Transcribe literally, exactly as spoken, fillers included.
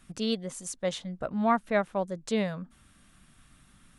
indeed the suspicion, but more fearful the doom.